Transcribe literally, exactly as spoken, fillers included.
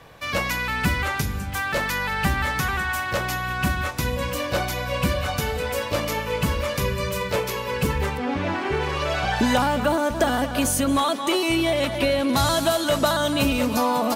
लागता किस्मती ये के मारल बानी हो,